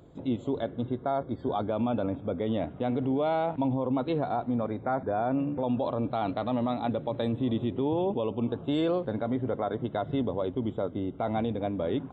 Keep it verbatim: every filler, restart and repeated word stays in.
isu etnisitas, isu agama, dan lain sebagainya. Yang kedua, menghormati hak minoritas dan kelompok rentan, karena memang ada potensi di situ, walaupun kecil, dan kami sudah klarifikasi bahwa itu bisa ditangani dengan baik.